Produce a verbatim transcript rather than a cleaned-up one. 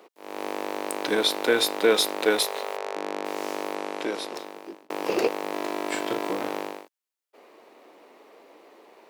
Тест, тест, тест, тест. Тест. Что такое?